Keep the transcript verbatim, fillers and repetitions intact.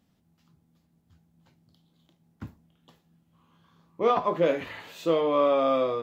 Well, okay, so uh,